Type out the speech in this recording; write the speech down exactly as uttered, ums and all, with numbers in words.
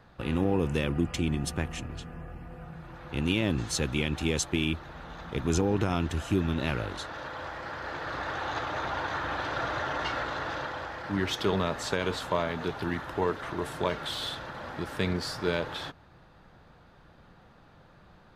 in all of their routine inspections. In the end, said the N T S B, it was all down to human errors. We are still not satisfied that the report reflects the things that